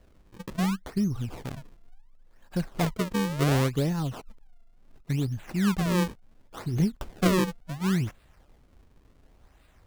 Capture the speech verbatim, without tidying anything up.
How true, her son. Her heart will be well way out, and in a few days, late her youth.